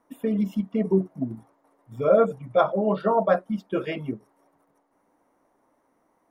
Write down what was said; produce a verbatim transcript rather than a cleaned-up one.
Félicité Beaucourt, veuve du baron Jean-Baptiste Regnault.